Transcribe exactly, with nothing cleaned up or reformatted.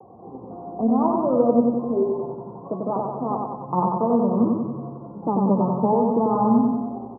And now we're ready to take the black top off our loom, sand it all down,